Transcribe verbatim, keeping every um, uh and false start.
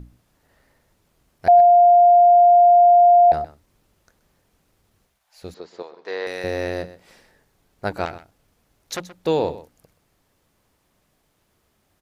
やん。そうそうそう。で、なんか、ちょっと、